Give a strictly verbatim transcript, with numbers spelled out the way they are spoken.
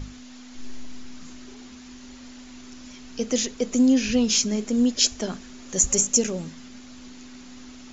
Это же это не женщина, это мечта. Тестостерон.